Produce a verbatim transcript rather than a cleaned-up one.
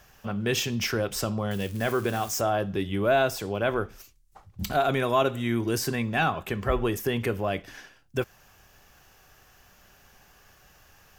on a mission trip somewhere and they've never been outside the U S or whatever. Uh, I mean, a lot of you listening now can probably think of like the